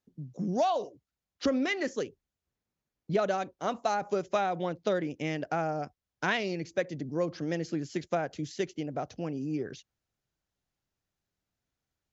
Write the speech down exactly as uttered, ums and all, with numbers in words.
grow tremendously. Yo, dog, I'm five foot five, one thirty, and uh, I ain't expected to grow tremendously to six five, two sixty in about twenty years.